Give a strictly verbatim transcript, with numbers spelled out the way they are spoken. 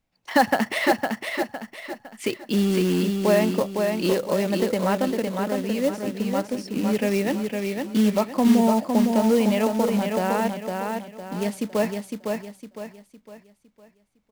Sí, y pueden, co- pueden, y obviamente te matan, pero te revives y tú matas y reviven, y reviven, y vas como juntando dinero por matar, y así puedes, y así puedes, y así puedes, y así puedes.